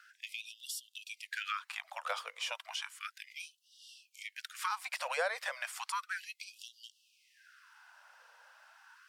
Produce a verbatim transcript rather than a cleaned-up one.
אבל הן לא שורדות את יקרה, כי הן כל כך רגישות כמו שהפרעתם לי, ובתקופה הוויקטוריאלית הן נפוצות ברבים.